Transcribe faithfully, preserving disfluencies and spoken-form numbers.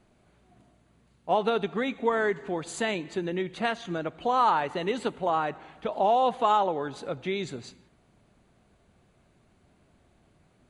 Although the Greek word for saints in the New Testament applies and is applied to all followers of Jesus,